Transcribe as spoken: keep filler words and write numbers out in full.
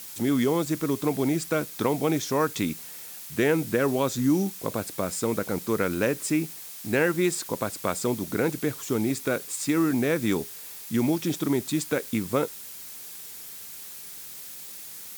dois mil e onze pelo trombonista Trombone Shorty, Then There Was You, com a participação da cantora Letzi, Nervous, com a participação do grande percussionista Cyril Neville e o multi-instrumentista Ivan